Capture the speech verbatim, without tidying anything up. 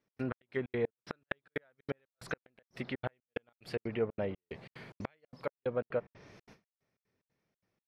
भाई के लिए रोशन भाई के अभी मेरे पास कमेंट आई थी कि भाई मेरे नाम से वीडियो बनाइए। भाई आपका वीडियो बनकर